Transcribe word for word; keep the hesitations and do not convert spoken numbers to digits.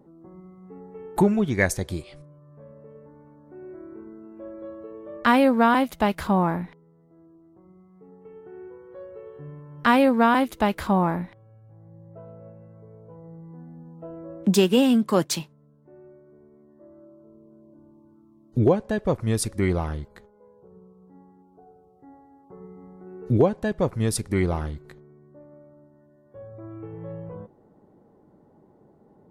¿Cómo llegaste aquí? I arrived by car. I arrived by car. Llegué en coche. What type of music do you like? What type of music do you like?